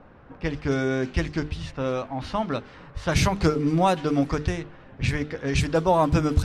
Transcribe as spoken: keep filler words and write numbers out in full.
quelques, quelques pistes ensemble, sachant que moi, de mon côté, je vais, je vais d'abord un peu me